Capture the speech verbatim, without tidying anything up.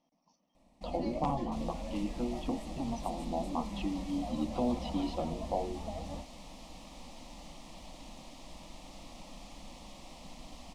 桃花還立記香燭應受網民注意而多次上報